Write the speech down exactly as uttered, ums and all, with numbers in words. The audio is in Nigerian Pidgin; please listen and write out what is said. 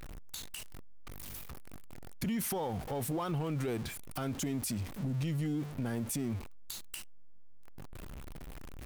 three four of one hundred twenty will give you nineteen.